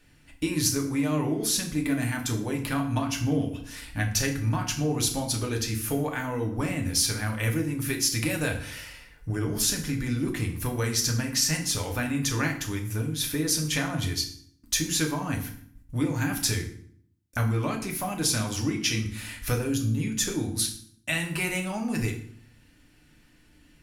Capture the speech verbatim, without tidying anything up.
is that we are all simply going to have to wake up much more and take much more responsibility for our awareness of how everything fits together. We'll all simply be looking for ways to make sense of and interact with those fearsome challenges. To survive, we'll have to. And we'll likely find ourselves reaching for those new tools and getting on with it.